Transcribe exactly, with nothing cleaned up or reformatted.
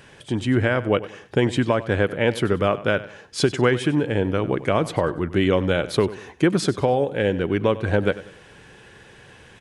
questions you have, what things you'd like to have answered about that situation, and uh, what God's heart would be on that. So give us a call, and uh, we'd love to have that